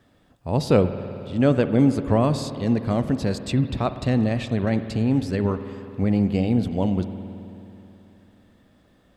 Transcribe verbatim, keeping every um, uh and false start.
Also, did you know that women's lacrosse in the conference has two top ten nationally ranked teams? They were winning games. One was